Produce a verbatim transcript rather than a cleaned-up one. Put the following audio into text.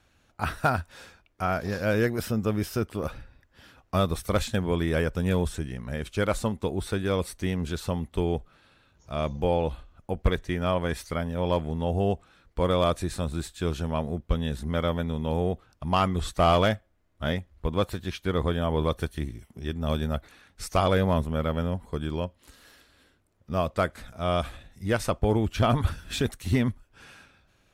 A, a, a jak by som to vysvetlil? Ono to strašne bolí a ja to neusedím. Hej. Včera som to usedel s tým, že som tu uh, bol opretý na ľavej strane o ľavú nohu. Po relácii som zistil, že mám úplne zmeravenú nohu a mám ju stále. Hej. Po dvadsaťštyri hodín alebo dvadsaťjeden hodinách stále ju mám zmeravenú, chodidlo. No tak uh, ja sa porúčam všetkým,